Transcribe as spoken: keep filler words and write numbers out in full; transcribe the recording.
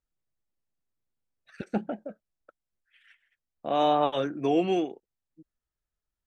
아, 너무